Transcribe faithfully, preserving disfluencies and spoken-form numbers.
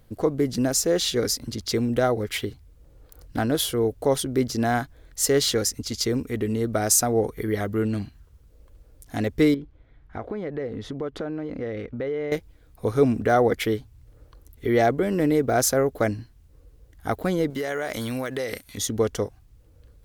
nkɔ bɛgyina Celsius nkyekyɛmu da awɔtwe na no soro kɔ so bɛgyina Celsius nkyekyɛmu aduonu baasa wɔ ewiabere no. Anepɛ akonya dɛ nsubɔtɔ no yɛ bɛyɛ ɔham da awɔtwe. Ewiabere no ne baasa rekwan. Akonya biara enyi wɔ dɛ nsubɔtɔ.